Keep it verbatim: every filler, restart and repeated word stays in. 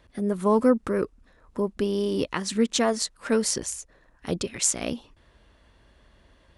and the vulgar brute will be as rich as Croesus, I dare say.